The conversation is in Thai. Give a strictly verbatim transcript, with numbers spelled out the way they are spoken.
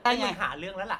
ได้ไงหาเรื่องแล้วล่ะ